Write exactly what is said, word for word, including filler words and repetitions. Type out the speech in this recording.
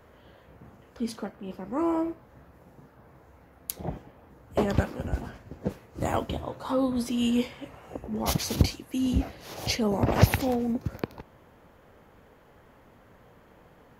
Please correct me if I'm wrong. And I'm gonna now get all cozy, watch some T V, chill on my phone.